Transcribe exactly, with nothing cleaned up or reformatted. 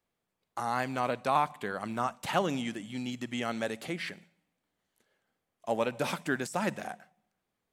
I'm not a doctor. I'm not telling you that you need to be on medication. I'll let a doctor decide that.